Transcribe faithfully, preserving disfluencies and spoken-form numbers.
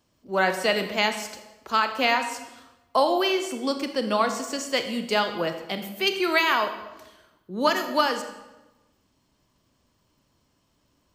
what I've said in past podcasts, always look at the narcissist that you dealt with and figure out what it was